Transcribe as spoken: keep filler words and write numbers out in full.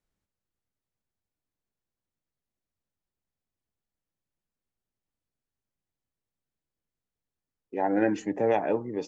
يعني انا مش متابع قوي، بس